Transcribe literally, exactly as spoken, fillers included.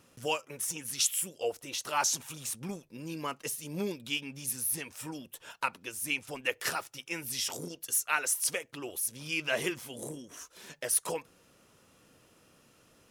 Wolken ziehen sich zu, auf den Straßen fließt Blut. Niemand ist immun gegen diese Sinnflut. Abgesehen von der Kraft, die in sich ruht, ist alles zwecklos, wie jeder Hilferuf. Es kommt